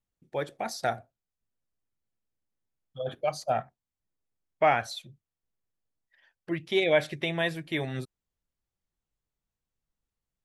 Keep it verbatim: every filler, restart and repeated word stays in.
Pode passar. Pode passar. Fácil. Porque eu acho que tem mais o quê? Uns